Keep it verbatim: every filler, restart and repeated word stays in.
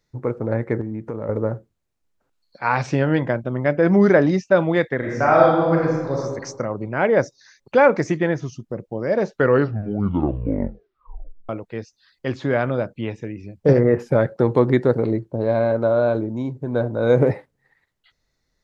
Un personaje queridito, la verdad. Ah, sí, a mí me encanta, me encanta. Es muy realista, muy aterrizado, no ves cosas extraordinarias. Claro que sí tiene sus superpoderes, pero es muy dramático a lo que es el ciudadano de a pie, se dice. Exacto, un poquito realista, ya nada de alienígenas, nada de...